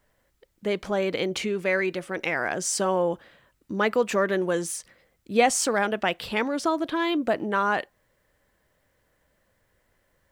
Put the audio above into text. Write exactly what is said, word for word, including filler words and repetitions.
they played in two very different eras. So Michael Jordan was, yes, surrounded by cameras all the time, but not